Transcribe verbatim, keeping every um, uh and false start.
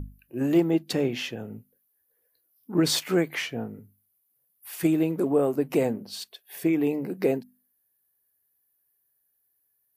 limitation, restriction, feeling the world against, feeling against